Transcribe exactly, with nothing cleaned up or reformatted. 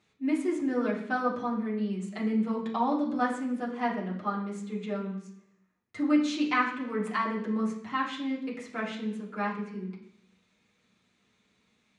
Missus Miller fell upon her knees and invoked all the blessings of heaven upon Mister Jones, to which she afterwards added the most passionate expressions of gratitude.